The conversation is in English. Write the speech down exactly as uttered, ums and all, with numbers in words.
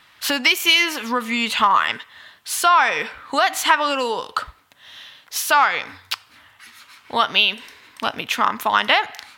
So this is review time. So let's have a little look. So let me let me try and find it.